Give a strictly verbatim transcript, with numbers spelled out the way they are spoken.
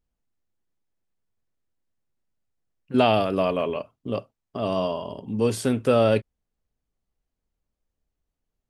لا لا لا لا لا. آه بص انت.